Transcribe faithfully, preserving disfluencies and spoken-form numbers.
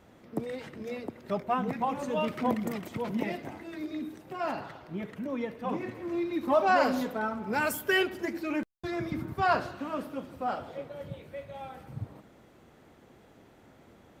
Nie, nie, to pan nie podszedł i kopnął człowieka. Nie pluj mi w twarz. Nie pluje to. Nie pluj mi w twarz. Pan. Następny, który pluje mi w twarz, prosto w twarz.